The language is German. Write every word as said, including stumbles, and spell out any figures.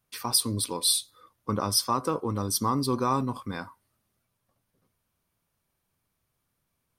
fassungslos, und als Vater und als Mann sogar noch mehr.